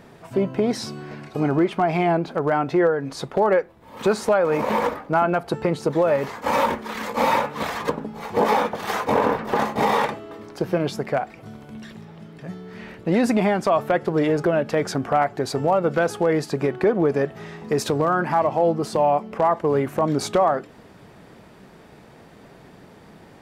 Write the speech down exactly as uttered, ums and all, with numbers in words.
feed piece. So I'm going to reach my hand around here and support it just slightly, not enough to pinch the blade, to finish the cut. Okay. Now, using a handsaw effectively is going to take some practice, and one of the best ways to get good with it is to learn how to hold the saw properly from the start.